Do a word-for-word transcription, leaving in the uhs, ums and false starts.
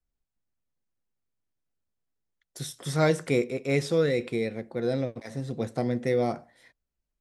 Tú, tú sabes que e- eso de que recuerdan lo que hacen supuestamente va.